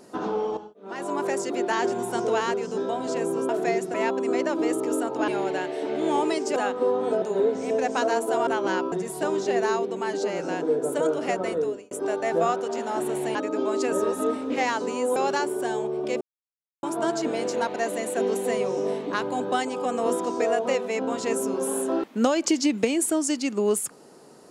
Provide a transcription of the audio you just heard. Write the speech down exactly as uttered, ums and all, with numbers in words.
Mais uma festividade no Santuário do Bom Jesus. A festa é a primeira vez que o Santuário ora. Um homem de mundo em preparação à Lapa de São Geraldo Magela, santo redentorista, devoto de Nossa Senhora do Bom Jesus, realiza a oração que constantemente na presença do Senhor. Acompanhe conosco pela T V Bom Jesus. Noite de bênçãos e de luz.